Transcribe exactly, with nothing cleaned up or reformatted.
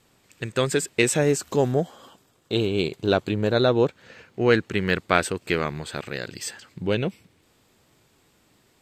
Entonces esa es como eh, la primera labor o el primer paso que vamos a realizar. Bueno.